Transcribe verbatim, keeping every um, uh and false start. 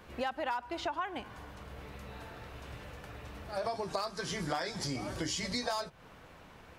या फिर आपके शौहर ने? मुल्तान तशरीफ लाई थी तो शीदी लाल